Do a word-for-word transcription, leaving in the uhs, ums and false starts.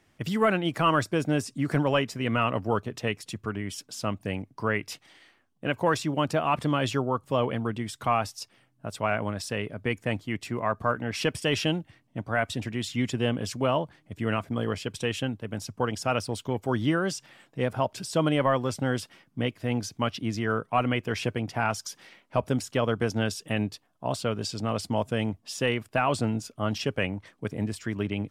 If you run an e-commerce business, you can relate to the amount of work it takes to produce something great. And of course, you want to optimize your workflow and reduce costs. That's why I want to say a big thank you to our partner, ShipStation, and perhaps introduce you to them as well. If you are not familiar with ShipStation, they've been supporting Side Hustle School for years. They have helped so many of our listeners make things much easier, automate their shipping tasks, help them scale their business, and also, this is not a small thing, save thousands on shipping with industry-leading